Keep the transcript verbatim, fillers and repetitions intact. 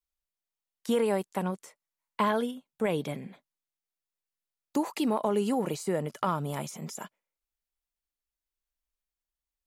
Kirjoittanut Ali Braden. Tuhkimo oli juuri syönyt aamiaisensa.